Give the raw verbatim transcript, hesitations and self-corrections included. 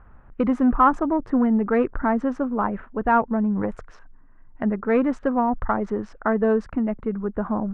It is impossible to win the great prizes of life without running risks, and the greatest of all prizes are those connected with the home.